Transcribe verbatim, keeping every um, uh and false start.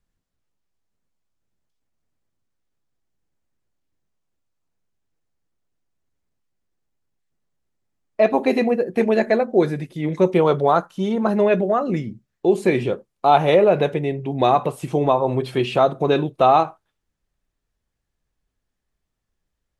É porque tem muita, tem muito aquela coisa de que um campeão é bom aqui, mas não é bom ali. Ou seja, a Hela, dependendo do mapa, se for um mapa muito fechado, quando é lutar.